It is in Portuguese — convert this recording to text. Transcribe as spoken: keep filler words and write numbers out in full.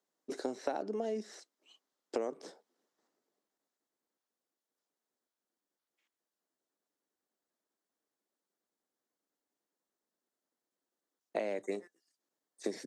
cansado, mas pronto. É, tem tem